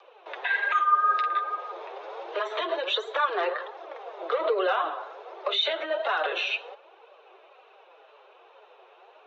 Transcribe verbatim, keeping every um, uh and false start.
Następny przystanek Godula, osiedle Paryż.